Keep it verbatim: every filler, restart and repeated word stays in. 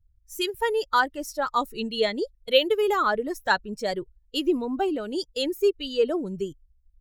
Symphony orchestra of ఇండియాని రెండువేల ఆరులో స్థాపించారు, ఇది ముంబైలోని ఎన్సిపిఏలో ఉంది.